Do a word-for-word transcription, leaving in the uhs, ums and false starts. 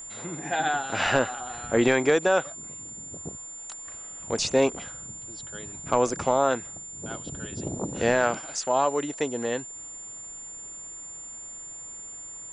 Are you doing good though? What you think? This is crazy. How was the climb? That was crazy. Yeah. Swab, what are you thinking, man?